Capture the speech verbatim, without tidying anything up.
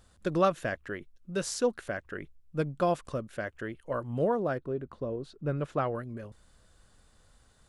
The glove factory, the silk factory, the golf club factory are more likely to close than the flouring mill.